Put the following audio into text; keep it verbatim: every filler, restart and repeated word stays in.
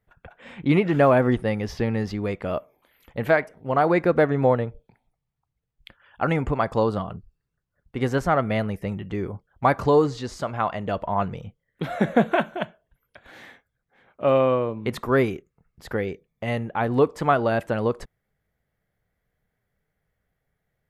You need to know everything as soon as you wake up. In fact, when I wake up every morning, I don't even put my clothes on because that's not a manly thing to do. My clothes just somehow end up on me. um, it's great. It's great. And I look to my left and I look to